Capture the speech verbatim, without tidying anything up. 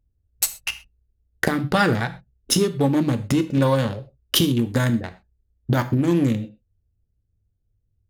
Kampala tye boma madit loyo ki i Uganda dok nonge